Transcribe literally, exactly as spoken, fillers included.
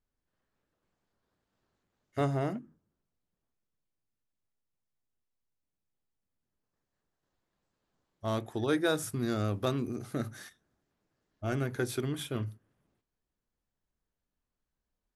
Hı hı. Aa, kolay gelsin ya. Ben aynen kaçırmışım.